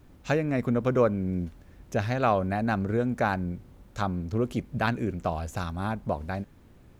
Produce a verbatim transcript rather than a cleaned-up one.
ถ้ายังไงคุณนพดลจะให้เราแนะนำเรื่องการทำธุรกิจด้านอื่นต่อสามารถบอกได้